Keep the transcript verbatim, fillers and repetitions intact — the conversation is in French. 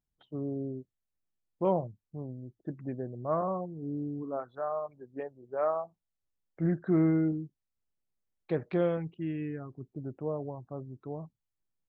sur, bon, un type d'événement où l'argent devient déjà plus que quelqu'un qui est à côté de toi ou en face de toi.